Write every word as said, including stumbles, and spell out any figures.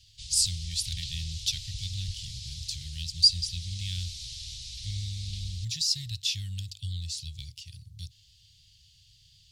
So you studied in Czech Republic, you went to Erasmus in Slovenia. Uh, would you say that you're not only Slovakian, but